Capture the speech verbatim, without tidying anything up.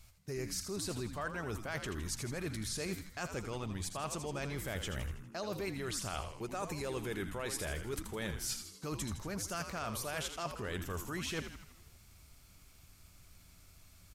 They exclusively partner with factories committed to safe, ethical, and responsible manufacturing. Elevate your style without the elevated price tag with Quince. Go to quince dot com slash upgrade for free shipping.